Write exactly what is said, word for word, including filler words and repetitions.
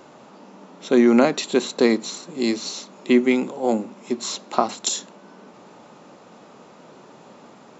The United States is living on its past.